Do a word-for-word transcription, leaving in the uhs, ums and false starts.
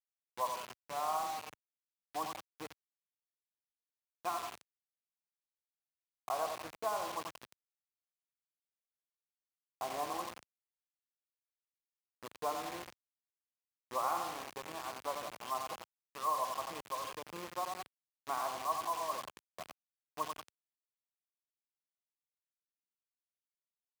وقتا مشرك نعم على ابتداء المشرك أن ينوي يسمي يعمم جميع البدن كما تحت شعورا خفيفا وشديدا مع المضمضة والاستنشاق.